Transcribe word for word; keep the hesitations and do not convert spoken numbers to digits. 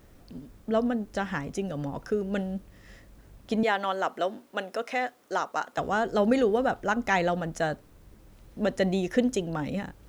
แล้วมันจะหายจริงเหรอหมอคือมันกินยานอนหลับแล้วมันก็แค่หลับอะแต่ว่าเราไม่รู้ว่าแบบร่างกายเรามันจะมันจะดีขึ้นจริงไหมอะ